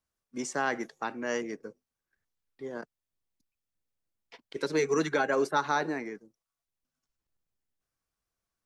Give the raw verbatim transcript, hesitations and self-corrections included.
bisa gitu, pandai gitu. Dia kita sebagai guru juga ada usahanya gitu.